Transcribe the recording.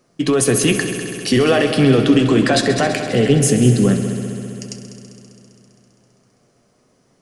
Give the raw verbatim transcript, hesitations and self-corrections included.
Itu ez ezik, kirolarekin loturiko ikasketak egin zenituen.